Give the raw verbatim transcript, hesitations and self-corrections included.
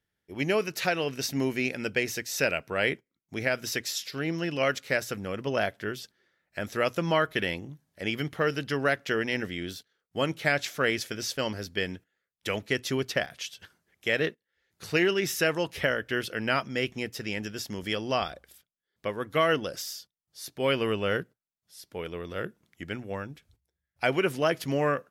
We know the title of this movie and the basic setup, right? We have this extremely large cast of notable actors, and throughout the marketing, and even per the director in interviews, one catchphrase for this film has been, "Don't get too attached." Get it? Clearly, several characters are not making it to the end of this movie alive. But regardless, spoiler alert, spoiler alert, you've been warned. I would have liked more